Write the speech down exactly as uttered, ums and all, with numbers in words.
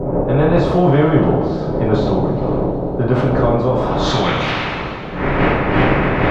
And then there's four variables in a story, the different kinds of soil.